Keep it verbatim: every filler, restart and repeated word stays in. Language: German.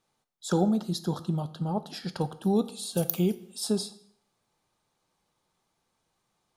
Somit ist durch die mathematische Struktur dieses Ergebnisses